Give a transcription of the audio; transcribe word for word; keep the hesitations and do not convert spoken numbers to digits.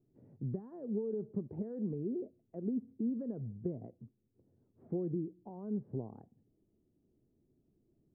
that would have prepared me, at least even a bit, for the onslaught